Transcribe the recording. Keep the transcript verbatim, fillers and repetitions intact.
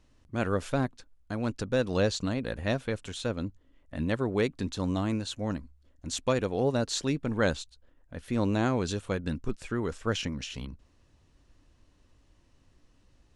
Matter of fact, I went to bed last night at half after seven and never waked until nine this morning. In spite of all that sleep and rest, I feel now as if I'd been put through a threshing machine.